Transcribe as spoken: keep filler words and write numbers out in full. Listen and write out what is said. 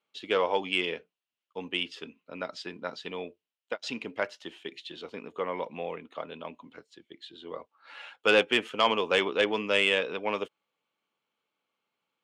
to go a whole year unbeaten, and that's in that's in all that's in competitive fixtures. I think they've gone a lot more in kind of non-competitive fixtures as well. But they've been phenomenal. They they won the uh, one of the